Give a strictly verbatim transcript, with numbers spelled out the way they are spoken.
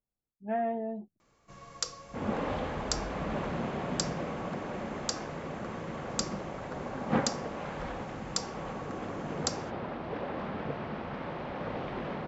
Ouais, ouais, ouais.